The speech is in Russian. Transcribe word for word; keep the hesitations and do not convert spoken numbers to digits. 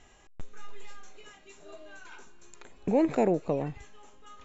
гонка рукола